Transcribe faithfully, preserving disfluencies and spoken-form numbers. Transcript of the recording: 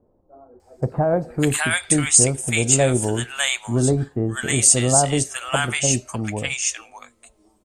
A characteristic, a characteristic feature for the labels releases is the lavish publication work.